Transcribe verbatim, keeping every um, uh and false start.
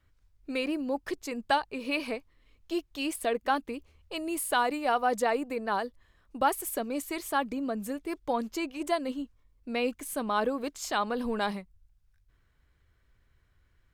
ਮੇਰੀ ਮੁੱਖ ਚਿੰਤਾ ਇਹ ਹੈ ਕੀ ਕੀ ਸੜਕਾਂ 'ਤੇ ਇੰਨੀ ਸਾਰੀ ਆਵਾਜਾਈ ਦੇ ਨਾਲ ਬੱਸ ਸਮੇਂ ਸਿਰ ਸਾਡੀ ਮੰਜ਼ਿਲ 'ਤੇ ਪਹੁੰਚੇਗੀ ਜਾਂ ਨਹੀਂ। ਮੈਂ ਇੱਕ ਸਮਾਰੋਹ ਵਿੱਚ ਸ਼ਾਮਲ ਹੋਣਾ ਹੈ।